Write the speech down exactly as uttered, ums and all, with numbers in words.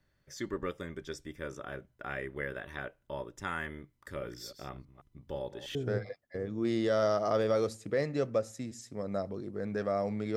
Super Brooklyn, but just because I I wear that hat all the time because I'm bald as shit. Cioè, lui uh, aveva lo stipendio bassissimo a Napoli, prendeva un milione